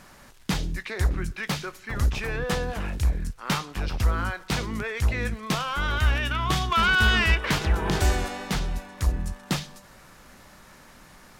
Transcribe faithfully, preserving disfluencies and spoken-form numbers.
You can't predict the future. I'm just trying to make it mine, oh mine.